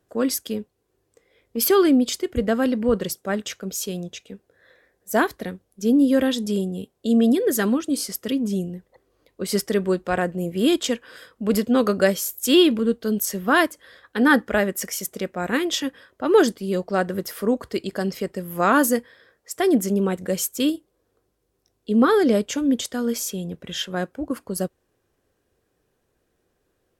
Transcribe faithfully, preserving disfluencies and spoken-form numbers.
Кольский. Веселые мечты придавали бодрость пальчикам Сенечки. Завтра день ее рождения и именины замужней сестры Дины. У сестры будет парадный вечер, будет много гостей, будут танцевать. Она отправится к сестре пораньше, поможет ей укладывать фрукты и конфеты в вазы, станет занимать гостей. И мало ли о чем мечтала Сеня, пришивая пуговку за